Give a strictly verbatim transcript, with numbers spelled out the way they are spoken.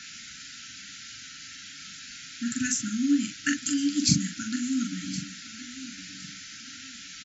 на Красном море отлично подумаешь.